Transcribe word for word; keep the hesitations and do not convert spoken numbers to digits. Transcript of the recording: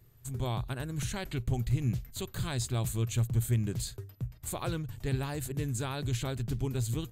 offenbar an einem Scheitelpunkt hin zur Kreislaufwirtschaft befindet. Vor allem der live in den Saal geschaltete Bundeswirtschaftsminister